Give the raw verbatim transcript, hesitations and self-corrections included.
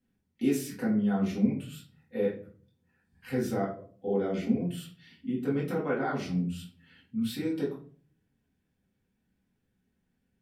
esse caminhar juntos é rezar, orar juntos e também trabalhar juntos. Não sei até